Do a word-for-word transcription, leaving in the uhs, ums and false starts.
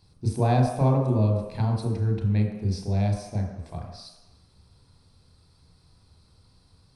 This last thought of love counseled her to make this last sacrifice.